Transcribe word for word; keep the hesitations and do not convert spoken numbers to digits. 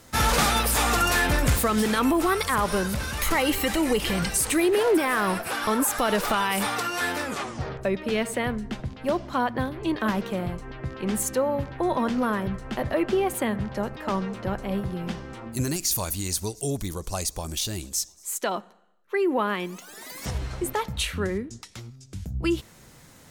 From the number one album, Pray for the Wicked, streaming now on Spotify. O P S M, your partner in eye care. In store or online at o p s m dot com dot a u. In the next five years, we'll all be replaced by machines. Stop. Rewind. Is that true? We...